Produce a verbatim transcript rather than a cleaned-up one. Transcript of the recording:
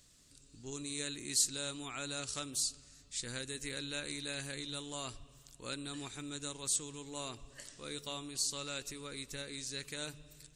بني الإسلام على خمس: شهادة أن لا إله إلا الله وأن محمدا رسول الله، وإقام الصلاة وإيتاء الزكاة،